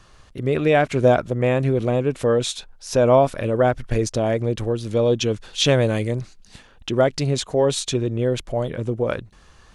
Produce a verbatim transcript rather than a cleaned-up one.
Immediately after that, the man who had landed first set off at a rapid pace diagonally towards the village of Scheveningen, directing his course to the nearest point of the wood.